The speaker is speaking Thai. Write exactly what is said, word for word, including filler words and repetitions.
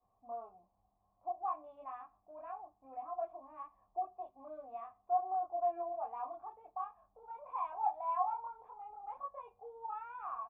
มึงทุกวันนี้นะกูนั่งอยู่ในห้องประชุมใช่ไหมกูจิกมืออย่างเงี้ยจนมือกูเป็นรูหมดแล้วมึงเข้าใจปะกูเป็นแผลหมดแล้วว่ามึงทำไมมึงไม่เข้าใจกูอ่ะ